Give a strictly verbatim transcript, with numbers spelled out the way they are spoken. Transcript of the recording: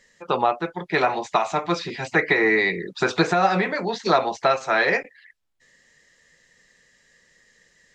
tomate porque la mostaza, pues fíjate que pues, es pesada. A mí me gusta la mostaza, ¿eh?